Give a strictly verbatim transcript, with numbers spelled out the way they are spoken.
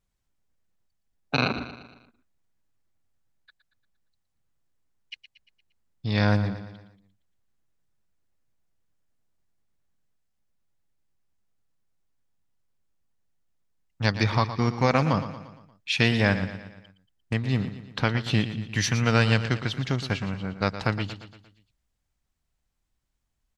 Yani ya bir haklılık var ama şey yani ne bileyim tabii ki düşünmeden yapıyor kısmı çok saçma. Mesela. Da, tabii ki